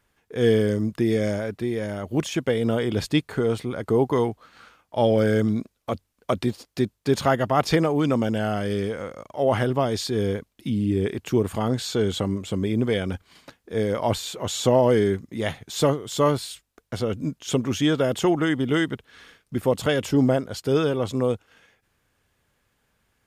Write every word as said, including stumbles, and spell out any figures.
Øh, det er, det er rutsjebaner, elastikkørsel af go-go, og, øh, og, og det, det, det trækker bare tænder ud, når man er øh, over halvvejs øh, i øh, et Tour de France øh, som, som indeværende. Øh, og, og så, øh, ja, så, så, altså, som du siger, der er to løb i løbet. Vi får treogtyve mand afsted eller sådan noget.